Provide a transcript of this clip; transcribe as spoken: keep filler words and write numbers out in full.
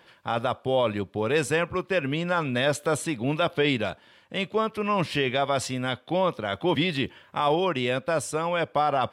A da pólio, por exemplo, termina nesta segunda-feira. Enquanto não chega a vacina contra a Covid, a orientação é para